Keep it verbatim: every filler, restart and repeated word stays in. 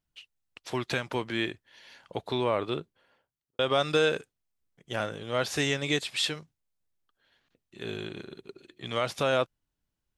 Full tempo bir okul vardı. Ve ben de yani üniversiteyi yeni geçmişim. Ee, Üniversite hayatı